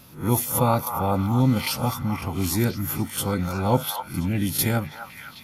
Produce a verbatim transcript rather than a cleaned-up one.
Luftfahrt war nur mit schwach motorisierten Flugzeugen erlaubt, die Militär